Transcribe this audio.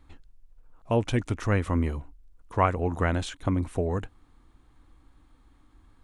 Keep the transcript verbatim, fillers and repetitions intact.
"I'll take the tray from you," cried Old Grannis, coming forward.